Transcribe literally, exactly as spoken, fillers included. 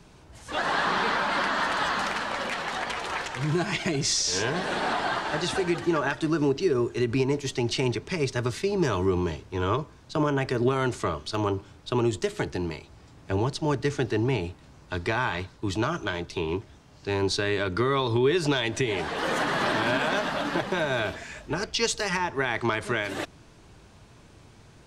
Nice. Yeah? I just figured, you know, after living with you, it'd be an interesting change of pace to have a female roommate, you know? Someone I could learn from, someone, someone who's different than me. And what's more different than me? A guy who's not nineteen than, say, a girl who is nineteen. Yeah? Not just a hat rack, my friend.